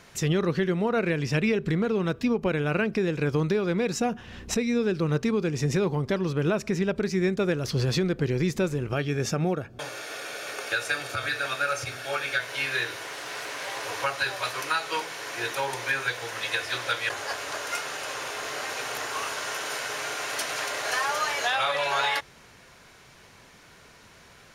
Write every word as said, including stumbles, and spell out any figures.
El señor Rogelio Mora realizaría el primer donativo para el arranque del redondeo de Mersa, seguido del donativo del licenciado Juan Carlos Velázquez y la presidenta de la Asociación de Periodistas del Valle de Zamora. Que hacemos también de manera simbólica aquí del, por parte del patronato y de todos los medios de comunicación también. Bravo, Bravo María.